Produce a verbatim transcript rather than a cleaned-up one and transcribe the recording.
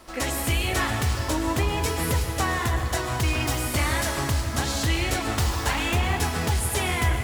Красиво увидимся в парке, ты сяду в машину, поеду по сердцу.